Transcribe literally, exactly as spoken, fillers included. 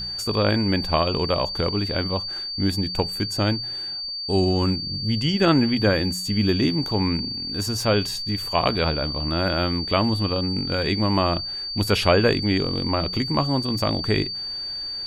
rein, mental oder auch körperlich einfach, müssen die topfit sein. Und wie die dann wieder ins zivile Leben kommen, ist es halt die Frage halt einfach. Ne? Ähm, klar muss man dann äh, irgendwann mal, muss der Schalter irgendwie mal Klick machen und so und sagen, okay,